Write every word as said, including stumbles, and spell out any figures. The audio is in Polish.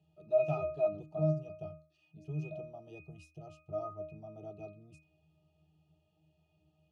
nadzór tak, organów dokładnie państwa. Tak. I tu, że tu mamy jakąś straż prawa, tu mamy Radę Administracji.